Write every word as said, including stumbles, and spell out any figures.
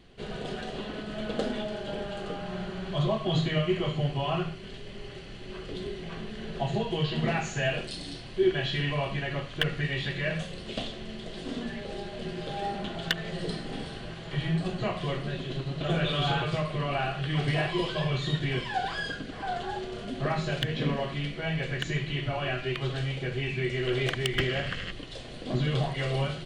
Az atmoszféra mikrofonban a fotósunk Russell, ő meséli valakinek a történéseket. És én a traktor, a traktor alá zsúbják, ott ahol szutil. Russell Pécselor, aki rengeteg szép képe ajándékozna minket hétvégéről hétvégére, az ő hangja volt.